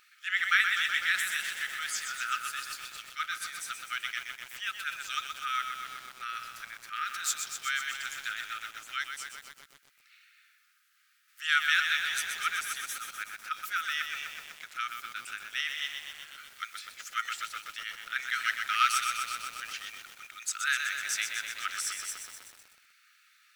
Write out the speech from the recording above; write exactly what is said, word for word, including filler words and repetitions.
Liebe Gemeinde, liebe Gäste, ich begrüße Sie alle herzlich zu unserem Gottesdienst am heutigen vierten Sonntag nach Trinitatis und freue mich, dass Sie der Einladung gefolgt sind. Wir werden in diesem Gottesdienst auch eine Taufe erleben, getauft wird an seine Levi, und ich freue mich, dass auch die Angehörigen da sind und wünsche Ihnen und uns allen einen gesegneten Gottesdienst.